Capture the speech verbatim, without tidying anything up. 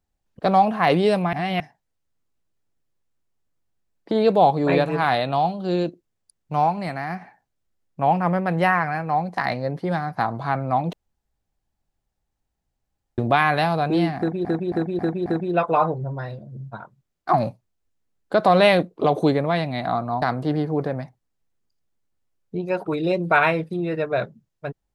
ก็น้องถ่ายพี่ทำไมอะพี่ก็บอกอยู่ไม่คืออย่าถ่ายน้องคือน้องเนี่ยนะน้องทำให้มันยากนะน้องจ่ายเงินพี่มาสามพันน้องถึงบ้านแล้วตอนพี่เนี้ยคือพี่คือพี่คือพี่คือพี่คือพี่ล็อกล้อผมทำไมผมถามเอ้าก็ตอนแรกเราคุยกันว่ายังไงเอาน้องจำที่พี่พูดได้ไหมพี่ก็คุยเล่นไปพี่ก็จะแบบมัน